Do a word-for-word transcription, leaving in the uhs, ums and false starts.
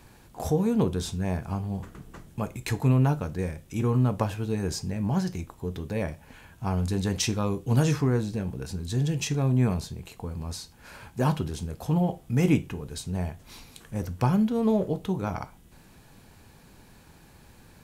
こういうのをですねあの、まあ、曲の中でいろんな場所でですね混ぜていくことであの全然違う同じフレーズでもですね全然違うニュアンスに聞こえます。であとですねこのメリットはですね、えーと、バンドの音が